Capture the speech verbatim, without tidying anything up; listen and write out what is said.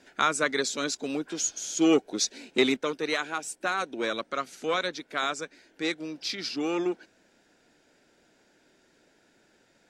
as agressões com muitos socos. Ele então teria arrastado ela para fora de casa, pego um tijolo